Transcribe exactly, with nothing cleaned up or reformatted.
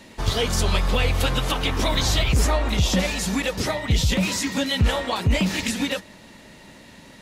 Played so make way for the fucking proteges. Proteges, we the proteges. You gonna know our name, cause we the